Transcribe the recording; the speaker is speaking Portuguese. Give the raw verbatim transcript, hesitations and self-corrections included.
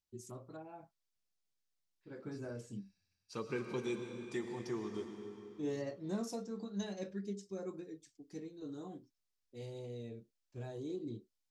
E só pra, pra coisa assim. Só pra ele poder ter o conteúdo. É, não só ter o. con- Não, é porque, tipo, era o, gan- tipo, querendo ou não, é, pra ele.